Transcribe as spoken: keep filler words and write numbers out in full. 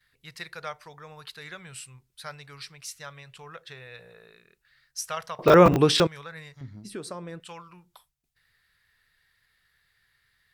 yeteri kadar programa vakit ayıramıyorsun. Seninle görüşmek isteyen mentorlar, şey, startuplar var, ulaşamıyorlar. Hani hı hı. istiyorsan mentorluk